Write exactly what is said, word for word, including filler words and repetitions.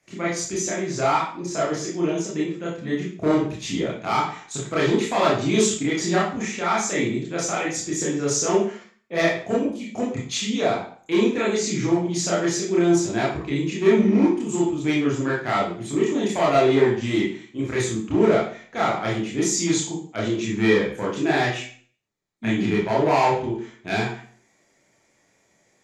que vai se especializar em cibersegurança dentro da trilha de CompTIA, tá? Só que para a gente falar disso, queria que você já puxasse aí, dentro dessa área de especialização, é, como que CompTIA entra nesse jogo de cibersegurança, né? Porque a gente vê muitos outros vendors no mercado, principalmente quando a gente fala da layer de infraestrutura, cara, a gente vê Cisco, a gente vê Fortinet, a gente vê Palo Alto, né?